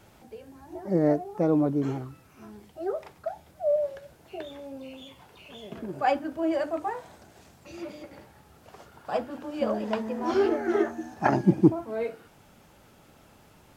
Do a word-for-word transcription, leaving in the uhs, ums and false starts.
Eh, taruh Madinah. Pak ai pupuh apa apa? Pak ai pupuh oi dai ti mah.